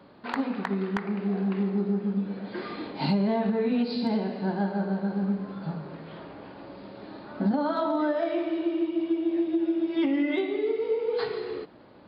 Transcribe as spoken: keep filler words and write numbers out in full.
Every step of the way.